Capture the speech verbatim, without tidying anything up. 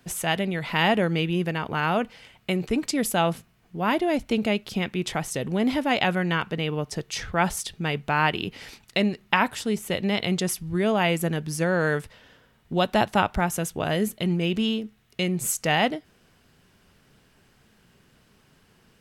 said in your head or maybe even out loud, and think to yourself, why do I think I can't be trusted? When have I ever not been able to trust my body? And actually sit in it and just realize and observe what that thought process was. And maybe instead